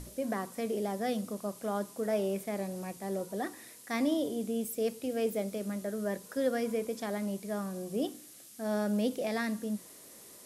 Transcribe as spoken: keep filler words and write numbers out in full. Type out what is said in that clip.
చెప్పి back side ఇలాగా ఇంకొక క్లాత్ కూడా వేసారనమాట లోపల. కానీ ఇది సేఫ్టీ వైజ్ అంటే ఏమంటారు వర్క్ వైజ్ అయితే చాలా నీట్గా ఉంది. మీకు ఎలా అనిపించింది?